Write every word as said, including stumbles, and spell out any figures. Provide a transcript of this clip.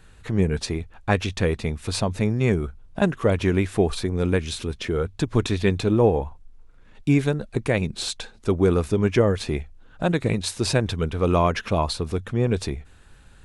community agitating for something new and gradually forcing the legislature to put it into law, even against the will of the majority and against the sentiment of a large class of the community.